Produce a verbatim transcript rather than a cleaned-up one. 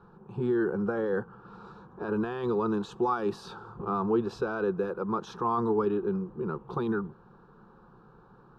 here and there at an angle and then splice, um, we decided that a much stronger way to, and you know, cleaner